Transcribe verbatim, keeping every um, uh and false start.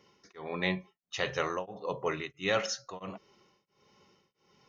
que unen Châtellerault o Poitiers con